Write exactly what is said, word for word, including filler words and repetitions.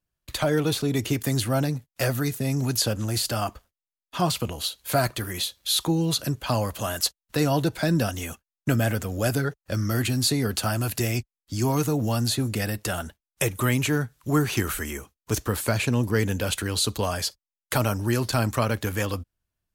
tirelessly to keep things running, everything would suddenly stop. Hospitals, factories, schools, and power plants, they all depend on you. No matter the weather, emergency, or time of day, you're the ones who get it done. At Grainger, we're here for you with professional-grade industrial supplies. Count on real-time product availability.